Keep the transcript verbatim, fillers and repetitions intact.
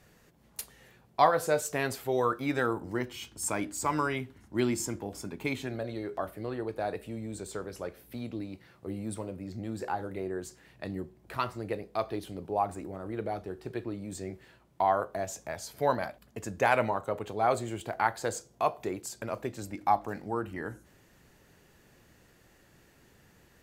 R S S stands for either Rich Site Summary, really simple syndication. Many of you are familiar with that. If you use a service like Feedly or you use one of these news aggregators and you're constantly getting updates from the blogs that you want to read about, they're typically using R S S format. It's a data markup which allows users to access updates, and updates is the operant word here,